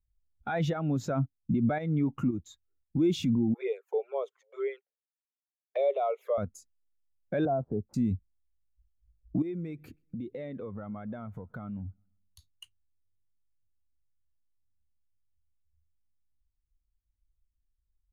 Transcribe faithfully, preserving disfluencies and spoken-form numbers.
Aisha Musa dey buy new cloth wey she go wear for mosque during Eid-al-Fitr El-Fitr wey make the end of Ramadan for Kano.